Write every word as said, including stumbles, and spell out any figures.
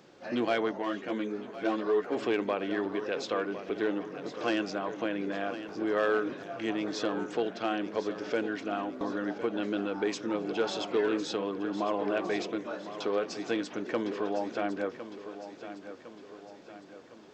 new highway barn coming down the road. Hopefully in about a year we'll get that started, but they're in the plans now, planning that. We are getting some full-time public defenders now. We're going to be putting them in the basement of the Justice Building, so we're remodeling that basement. So that's the thing that's been coming for a long time to have.